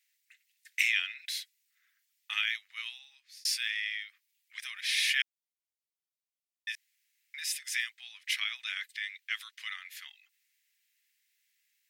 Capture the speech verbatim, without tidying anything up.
And I will say, without a shadow, it's the best example of child acting ever put on film.